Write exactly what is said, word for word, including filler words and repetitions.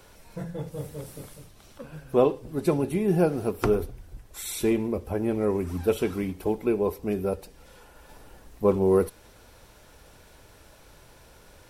Well, John, would you then have the same opinion, or would you disagree totally with me that when we were